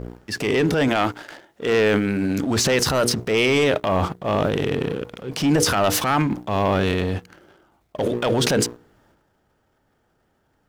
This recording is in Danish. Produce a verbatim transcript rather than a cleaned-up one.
ændringer. Øh, U S A træder tilbage, og, og øh, Kina træder frem, og, øh, og Rusland